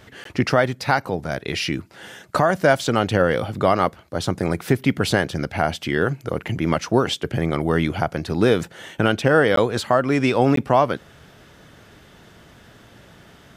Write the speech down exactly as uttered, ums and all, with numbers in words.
to try to tackle that issue. Car thefts in Ontario have gone up by something like fifty percent in the past year, though it can be much worse depending on where you happen to live. And Ontario is hardly the only province